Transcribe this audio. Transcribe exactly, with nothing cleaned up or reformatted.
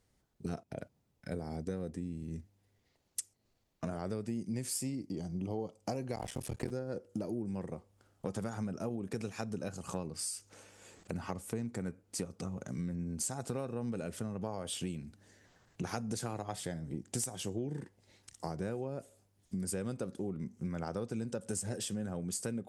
لا، العداوة دي، انا العداوة دي نفسي يعني اللي هو ارجع اشوفها كده لاول مرة، واتابعها من الاول كده لحد الاخر خالص. يعني حرفيا كانت يعتبر من ساعة رويال رامبل ألفين وأربعة وعشرين لحد شهر عشرة، يعني تسع شهور عداوة. زي ما انت بتقول، من العداوات اللي انت بتزهقش منها ومستني